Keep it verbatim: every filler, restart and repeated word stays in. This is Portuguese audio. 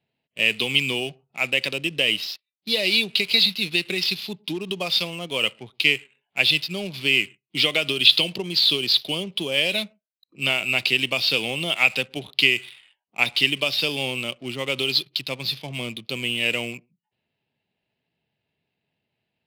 é, dominou a década de dez. E aí, o que, é que a gente vê para esse futuro do Barcelona agora? Porque a gente não vê os jogadores tão promissores quanto era na, naquele Barcelona, até porque aquele Barcelona, os jogadores que estavam se formando também eram